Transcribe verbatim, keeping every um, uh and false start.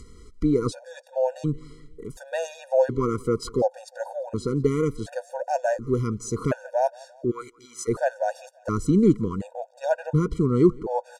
Alltså, utmaning för mig var ju bara för att skapa inspiration och sen därefter ska få alla gå hem till sig själva och i sig själva hitta sin utmaning, och det hade de här personerna gjort. Och